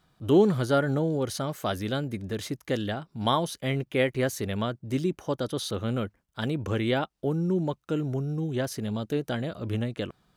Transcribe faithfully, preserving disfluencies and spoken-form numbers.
दोन हजार णव वर्सा फाझीलान दिग्दर्शीत केल्ल्या मावस अँड कॅट ह्या सिनेमांत दिलीप हो ताचो सह नट आनी भर्या ओन्नू मक्कल मून्नू ह्या सिनेमांतय ताणें अभिनय केलो.